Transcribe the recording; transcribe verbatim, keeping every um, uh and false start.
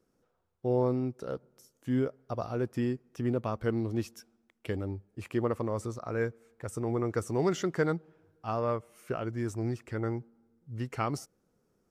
Und äh, für aber alle, die die Wiener Barperlen noch nicht kennen. Ich gehe mal davon aus, dass alle Gastronomen und Gastronomen schon kennen, aber für alle, die es noch nicht kennen, wie kam es